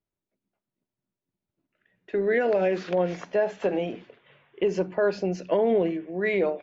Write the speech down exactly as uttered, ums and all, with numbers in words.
To realize one's destiny is a person's only real